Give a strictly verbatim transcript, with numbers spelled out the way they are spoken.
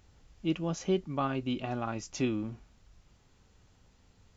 It was hit by the Allies too.